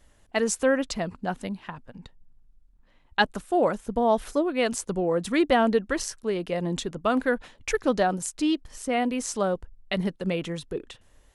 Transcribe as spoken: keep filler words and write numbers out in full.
At his third attempt nothing happened. At the fourth, the ball flew against the boards, rebounded briskly again into the bunker, trickled down the steep, sandy slope, and hit the Major's boot.